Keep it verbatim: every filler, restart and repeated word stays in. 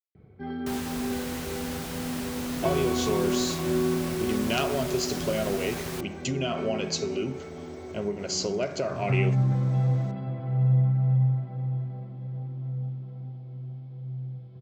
Audio source. We do not want this to play on awake. We do not want it to loop. And we're going to select our audio.